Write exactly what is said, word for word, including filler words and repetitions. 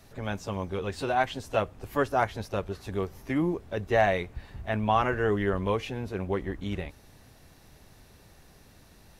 recommend someone go like so the action step the first action step is to go through a day and monitor your emotions and what you're eating.